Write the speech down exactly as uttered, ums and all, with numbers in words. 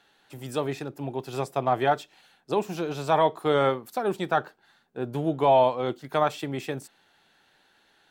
widzowie się nad tym mogą też zastanawiać. Załóżmy, że, że za rok, wcale już nie tak długo, kilkanaście miesięcy,